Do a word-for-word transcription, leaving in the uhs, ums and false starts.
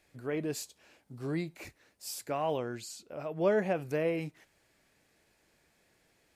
greatest Greek scholars, uh, where have they